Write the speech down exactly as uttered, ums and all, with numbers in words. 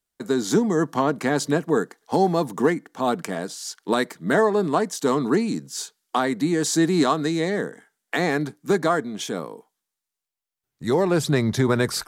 The Zoomer Podcast Network, home of great podcasts like Marilyn Lightstone Reads, Idea City on the Air, and The Garden Show. You're listening to an exclusive